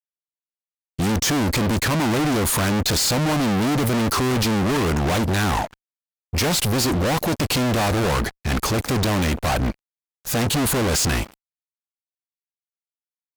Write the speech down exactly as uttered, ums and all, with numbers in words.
You too can become a radio friend to someone in need of an encouraging word right now. Just visit walk with the king dot org and click the donate button. Thank you for listening.